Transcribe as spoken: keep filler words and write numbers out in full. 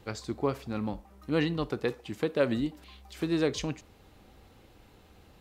Reste quoi finalement? Imagine dans ta tête, tu fais ta vie, tu fais des actions, tu...